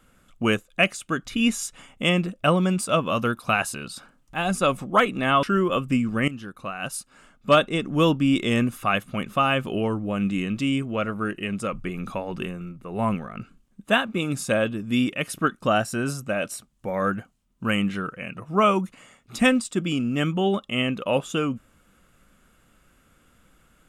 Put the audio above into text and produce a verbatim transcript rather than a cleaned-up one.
with expertise and elements of other classes. As of right now, true of the Ranger class, but it will be in five point five or one D and D, whatever it ends up being called in the long run. That being said, the expert classes, that's Bard, Ranger, and Rogue, tend to be nimble and also